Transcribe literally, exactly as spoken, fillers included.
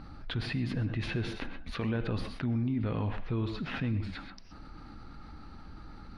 to cease and desist, so let us do neither of those things.